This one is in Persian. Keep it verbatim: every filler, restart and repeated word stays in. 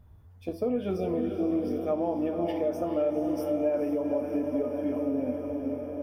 چطور اجازه میدی تو روزی تمام یه موش که اصلا معلوم نیست نره یا ماده بیاد توی خونه؟